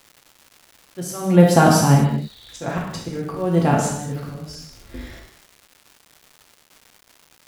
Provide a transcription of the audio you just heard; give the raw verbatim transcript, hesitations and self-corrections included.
The song lives outside, so it had to be recorded outside, of course.